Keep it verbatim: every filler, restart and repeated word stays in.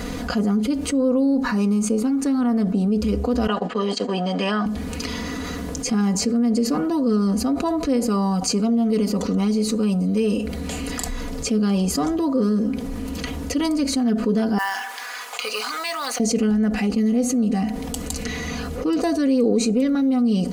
가장 최초로 바이낸스에 상장을 하는 밈이 될 거다라고 보여지고 있는데요. 자, 지금 현재 썬도그, 썬펌프에서 지갑 연결해서 구매하실 수가 있는데, 제가 이 썬도그 트랜잭션을 보다가 되게 흥미로운 사실을 하나 발견을 했습니다. 홀더들이 오십일만 명이